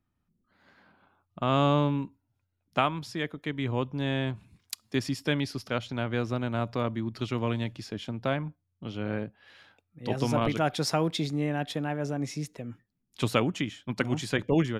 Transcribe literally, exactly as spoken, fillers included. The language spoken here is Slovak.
Um, tam si ako keby hodne... Tie systémy sú strašne naviazané na to, aby udržovali nejaký session time. Že ja som sa pýtal, že... čo sa učíš, nie na čo je naviazaný systém. Čo sa učíš? No tak no. Učíš sa ich používať.